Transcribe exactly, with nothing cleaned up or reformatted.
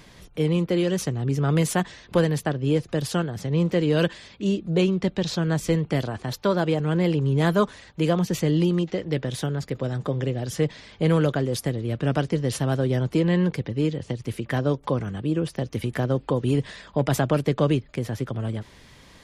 En interiores, en la misma mesa, pueden estar diez personas en interior y veinte personas en terrazas. Todavía no han eliminado, digamos, ese límite de personas que puedan congregarse en un local de hostelería. Pero a partir del sábado ya no tienen que pedir certificado coronavirus, certificado COVID o pasaporte COVID, que es así como lo llaman.